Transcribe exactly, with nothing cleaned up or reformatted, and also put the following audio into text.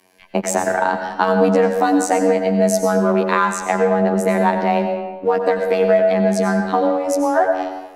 et cetera. Um, we did a fun segment in this one where we asked everyone that was there that day what their favorite Amaziarn colorways were.